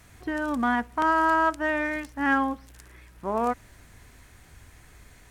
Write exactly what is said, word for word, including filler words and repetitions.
to my Father's house, for